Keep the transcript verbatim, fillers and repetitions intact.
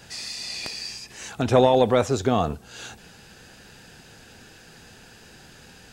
until all the breath is gone.